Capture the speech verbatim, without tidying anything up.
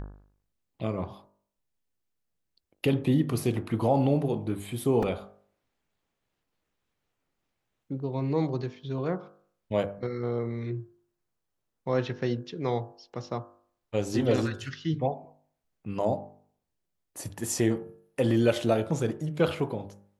Alors, quel pays possède le plus grand nombre de fuseaux horaires? Plus grand nombre de fuseaux horaires. Ouais, Euh, ouais, j'ai failli dire. Non, c'est pas ça. vas-y, J'ai dire la vas-y. Turquie. Non, non. C'est, c'est, elle est, la, la réponse, elle est hyper choquante.